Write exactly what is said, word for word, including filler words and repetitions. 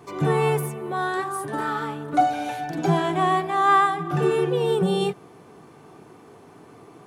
Christmas night